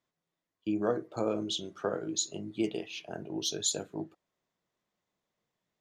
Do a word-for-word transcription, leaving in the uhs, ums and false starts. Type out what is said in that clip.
He wrote poems and prose in Yiddish and also several poems.